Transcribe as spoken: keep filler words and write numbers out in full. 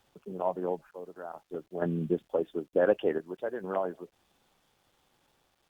looking at all the old photographs of when this place was dedicated, which I didn't realize was